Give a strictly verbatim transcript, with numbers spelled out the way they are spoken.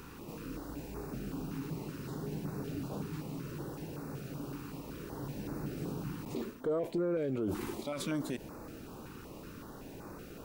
Good afternoon, Andrew. Good afternoon, Keith.